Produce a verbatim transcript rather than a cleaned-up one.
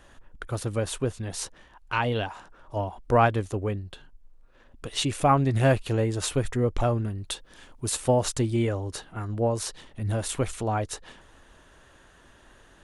because of her swiftness, Ayla, or Bride of the Wind. But she found in Hercules a swifter opponent, was forced to yield, and was, in her swift flight,